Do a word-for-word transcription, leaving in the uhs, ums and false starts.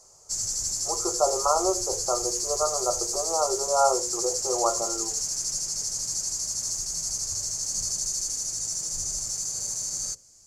Muchos alemanes se establecieron en la pequeña aldea del sureste de Waterloo.